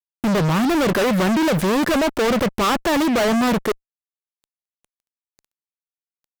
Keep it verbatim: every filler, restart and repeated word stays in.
இந்த மாணவர்கள் வண்டியில வேகமா போறத பார்த்தாலே பயமா இருக்கு.